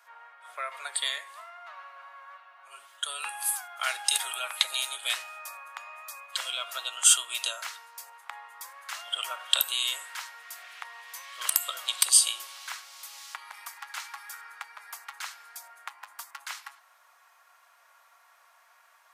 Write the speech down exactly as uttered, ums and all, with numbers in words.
এরপর আপনাকে কন্ট্রোল আর দিয়ে রোলারটা নিয়ে নেবেন, তাহলে আপনার জন্য সুবিধা। রোলারটা দিয়ে রোল করে নিতেছি।